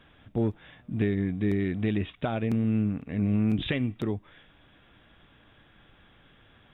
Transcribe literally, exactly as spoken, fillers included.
de, de, del estar en un, en un centro